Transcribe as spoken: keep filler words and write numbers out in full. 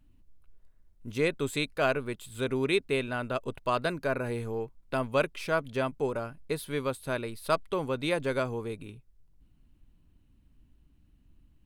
ਜੇ ਤੁਸੀਂ ਘਰ ਵਿੱਚ ਜ਼ਰੂਰੀ ਤੇਲਾਂ ਦਾ ਉਤਪਾਦਨ ਕਰ ਰਹੇ ਹੋ, ਤਾਂ ਵਰਕਸ਼ਾਪ ਜਾਂ ਭੋਰਾ ਇਸ ਵਿਵਸਥਾ ਲਈ ਸਭ ਤੋਂ ਵਧੀਆ ਜਗ੍ਹਾ ਹੋਵੇਗੀ।